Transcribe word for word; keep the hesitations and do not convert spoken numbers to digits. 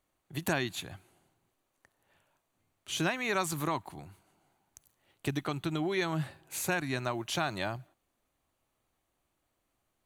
Witajcie. Przynajmniej raz w roku, kiedy kontynuuję serię nauczania,